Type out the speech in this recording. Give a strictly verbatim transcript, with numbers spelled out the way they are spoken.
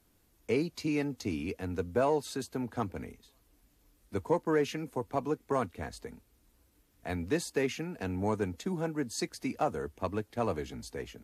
A T and T and the Bell System Companies, the Corporation for Public Broadcasting, and this station and more than two hundred sixty other public television stations.